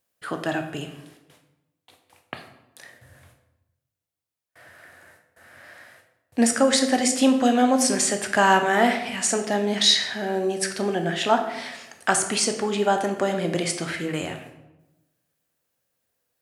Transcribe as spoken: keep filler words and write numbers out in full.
psychoterapii. Dneska už se tady s tím pojmem moc nesetkáme, já jsem téměř nic k tomu nenašla a spíš se používá ten pojem hybristofilie.